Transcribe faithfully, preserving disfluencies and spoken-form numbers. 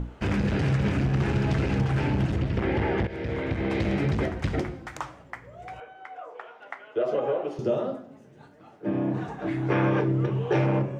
Lass mal hören, bist du da?